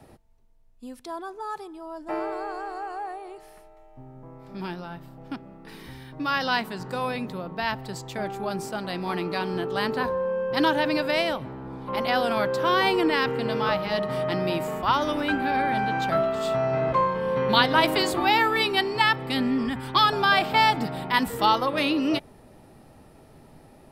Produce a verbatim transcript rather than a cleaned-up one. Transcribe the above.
You've done a lot in your life. My life. My life is going to a Baptist church one Sunday morning down in Atlanta and not having a veil, and Eleanor tying a napkin to my head and me following her into church. My life is wearing a napkin on my head and following